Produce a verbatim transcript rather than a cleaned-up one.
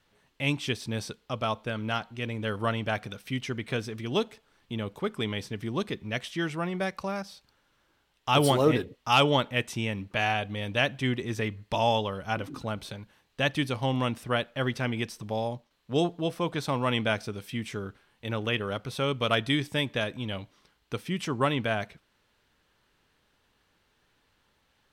anxiousness about them not getting their running back of the future. Because if you look, you know, quickly, Mason, if you look at next year's running back class, I it's want loaded. I want Etienne bad, man. That dude is a baller out of Clemson. That dude's a home run threat every time he gets the ball. We'll we'll focus on running backs of the future in a later episode, but I do think that, you know, the future running back